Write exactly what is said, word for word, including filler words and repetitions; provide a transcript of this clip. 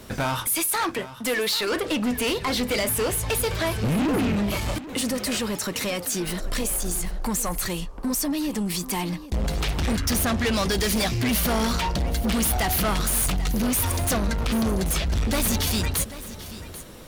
Par... C'est simple, de l'eau chaude, égouttez, ajoutez la sauce et c'est prêt. Mmh. Je dois toujours être créative, précise, concentrée. Mon sommeil est donc vital. Ou tout simplement de devenir plus fort. Booste ta force. Booste ton mood. Basic Fit.